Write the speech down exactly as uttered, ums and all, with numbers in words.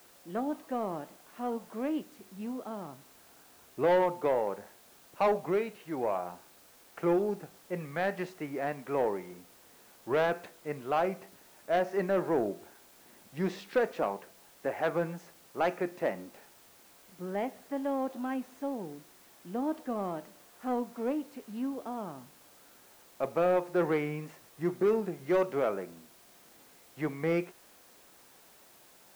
Lord God, how great you are. Lord God, how great you are, clothed in majesty and glory, wrapped in light as in a robe. You stretch out the heavens like a tent. Bless the Lord, my soul. Lord God, how great you are. Above the rains you build your dwelling. You make